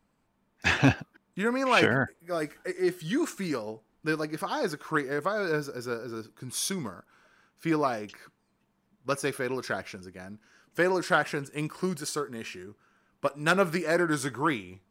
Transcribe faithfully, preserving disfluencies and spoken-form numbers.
You know what I mean? Like, sure. like if you feel that, like, if I as a creator, if I as as a, as a consumer feel like, let's say Fatal Attractions again, Fatal Attractions includes a certain issue, but none of the editors agree